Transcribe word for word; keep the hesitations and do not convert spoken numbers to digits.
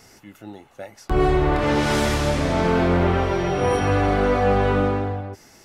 View from me. Thanks.